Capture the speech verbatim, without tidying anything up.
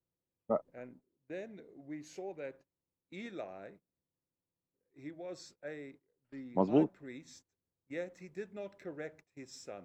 Right. And then we saw that Eli, he was a the high priest, yet he did not correct his son.